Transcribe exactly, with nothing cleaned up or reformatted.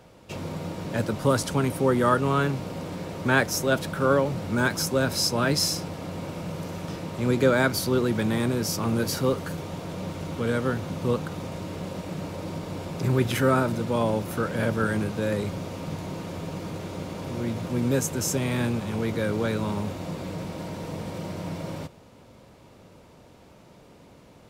at the plus twenty-four yard line. Max left curl, max left slice. And we go absolutely bananas on this hook, whatever, hook. And we drive the ball forever in a day. We, we miss the sand and we go way long.